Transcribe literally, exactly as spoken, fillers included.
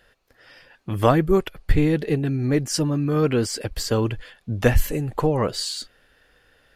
Vibert appeared in the Midsomer Murders episode "Death in Chorus".